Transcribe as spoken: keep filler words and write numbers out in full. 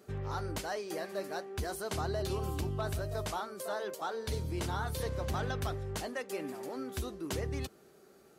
අන්දයි ඇඳගත් යස බලලුන් උපසක පන්සල් පල්ලි විනාශක බලපන් ඇඳගෙන උන් සුදු වෙදිල